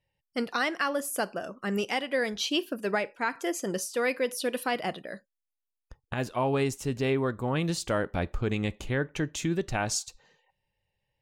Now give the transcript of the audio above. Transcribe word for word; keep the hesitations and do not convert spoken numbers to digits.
And I'm Alice Sudlow. I'm the editor-in-chief of The Right Practice and a StoryGrid certified editor. As always, today we're going to start by putting a character to the test.